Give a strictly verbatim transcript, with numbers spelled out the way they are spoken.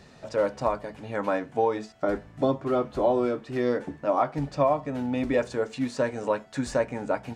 After I talk, I can hear my voice. If I bump it up to all the way up to here, now I can talk, and then maybe after a few seconds, like two seconds, I can